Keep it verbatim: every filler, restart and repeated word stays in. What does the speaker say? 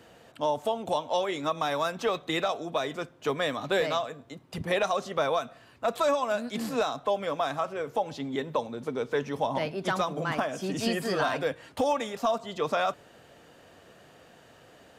哦，疯狂 all in 啊，买完就跌到五百亿，这九妹嘛，对，然后赔了好几百万。那最后呢，嗯、一次啊都没有卖，他是奉行严董的这个这句话哈，一张不卖，奇迹自来，对，脱离超级韭菜要。